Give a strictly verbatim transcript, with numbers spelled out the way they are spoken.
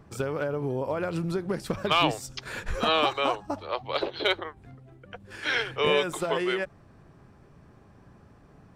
Era boa. Olha, ajuda-nos a como é que tu faz não. isso. Não, não. Essa aí é...